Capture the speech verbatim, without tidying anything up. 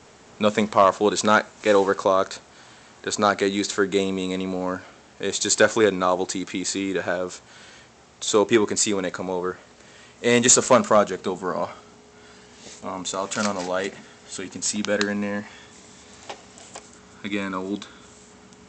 Nothing powerful. It does not get overclocked. Does not get used for gaming anymore. It's just definitely a novelty P C to have, so people can see when they come over, and just a fun project overall. Um, so I'll turn on the light so you can see better in there. Again, old